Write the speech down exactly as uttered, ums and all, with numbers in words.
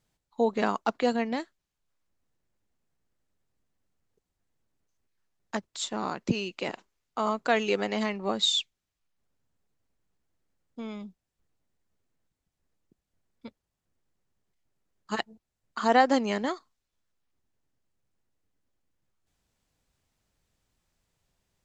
हो गया, अब क्या करना है? अच्छा ठीक है। अ, कर लिया मैंने हैंड वॉश। हम्म। ह- हरा धनिया ना?